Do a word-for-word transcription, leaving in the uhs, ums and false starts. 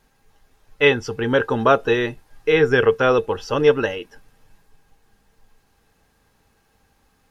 En su primer combate, es derrotado por Sonya Blade.